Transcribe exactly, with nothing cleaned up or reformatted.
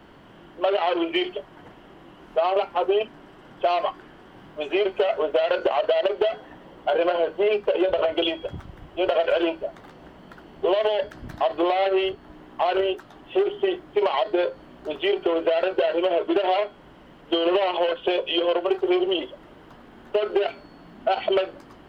magaca wasiirka Saalax Xabiib Jaamac wasiirka wasaaradda cadaaladda arrimaha diinta iyo dhaqangelinta iyo dhaqan celinta labo Cabdullaahi Cali Xirsi Timacade wasiirka wasaaradda arrimaha gudaha dowladaha hoose iyo horumarinta reer miyiga saddex Axmed